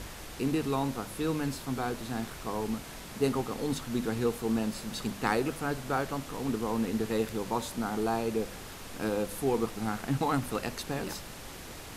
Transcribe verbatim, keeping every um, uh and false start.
in dit land waar veel mensen van buiten zijn gekomen. Ik denk ook aan ons gebied waar heel veel mensen misschien tijdelijk vanuit het buitenland komen. Er wonen in de regio Wassenaar, Leiden, uh, Voorburg, Den Haag enorm veel expats. Ja.